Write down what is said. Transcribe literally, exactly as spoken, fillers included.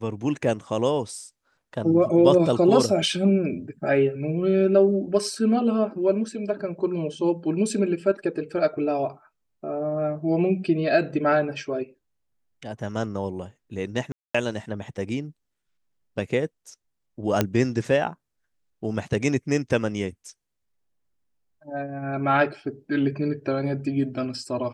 ليفربول كان خلاص، هو كان هو بطل خلاص كورة. عشان دفاعيا، ولو بصينا لها هو الموسم ده كان كله مصاب، والموسم اللي فات كانت الفرقة كلها واقعة. فهو ممكن يأدي معانا شوية. اتمنى والله، لان احنا فعلا احنا محتاجين باكات وقلبين دفاع، ومحتاجين اتنين تمانيات. آه، معاك في الاتنين التمانيات دي جدا الصراحة.